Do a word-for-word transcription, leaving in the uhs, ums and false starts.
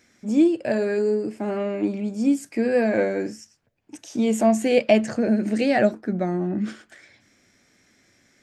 dit, euh, enfin, ils lui disent que euh, ce qui est censé être vrai, alors que ben